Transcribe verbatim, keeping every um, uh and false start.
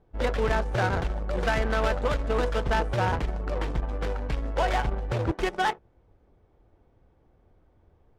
ye kurasa, uzae na watoto wetu tasa. Oya, kuchita